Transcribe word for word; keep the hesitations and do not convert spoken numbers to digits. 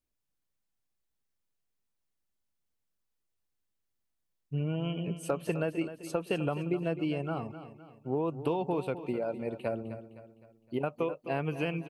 हम्म सबसे नदी सबसे लंबी नदी है ना, वो दो हो सकती है यार मेरे ख्याल में। या तो अमेजन